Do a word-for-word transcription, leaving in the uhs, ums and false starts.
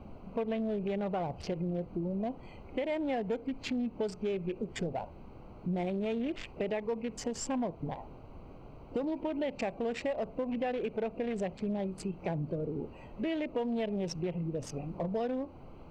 podle něj věnovala předmětům, které měl dotyčný později vyučovat. Méně již pedagogice samotné. Tomu podle Čakloše odpovídali i profily začínajících kantorů. Byli poměrně zběhlí ve svém oboru,